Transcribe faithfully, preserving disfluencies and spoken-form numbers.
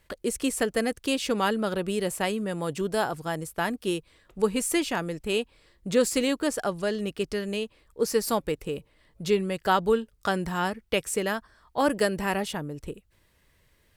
اس کی سلطنت کے شمال مغربی رسائی میں موجودہ افغانستان کے وہ حصے شامل تھے جو سیلیوکس اول نکیٹر نے اسے سونپے تھے، جن میں کابل، قندھار، ٹیکسلا اور گندھارا شامل تھے۔